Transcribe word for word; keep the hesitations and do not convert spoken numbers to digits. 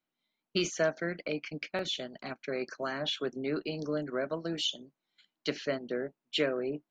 He suffered a concussion after a clash with New England Revolution defender Joey